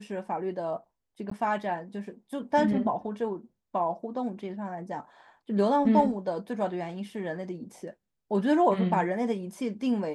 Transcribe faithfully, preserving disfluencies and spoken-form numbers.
是法律的这个发展，就是就单纯保护这保护动物这一块来讲，就流浪动物的最主要的原因是人类的遗弃。我觉得如果说把人类的遗弃定为